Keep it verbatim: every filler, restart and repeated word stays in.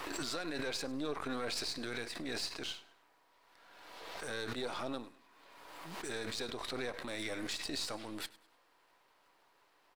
zannedersem New York Üniversitesi'nde öğretim üyesidir. Ee, bir hanım e, bize doktora yapmaya gelmişti İstanbul